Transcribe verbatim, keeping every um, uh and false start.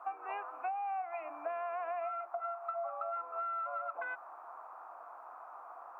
this very night.